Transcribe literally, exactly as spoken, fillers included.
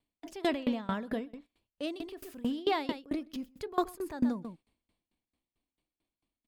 പച്ചക്കടയിലെ ആളുകൾ എനിക്ക് ഫ്രീ ആയി ഒരു ഗിഫ്റ്റ് ബോക്സും തന്നു.